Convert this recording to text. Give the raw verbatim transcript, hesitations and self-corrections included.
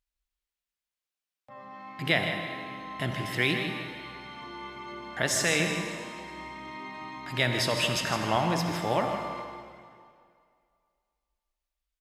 Again, M P three, press save. Again, these options come along as before.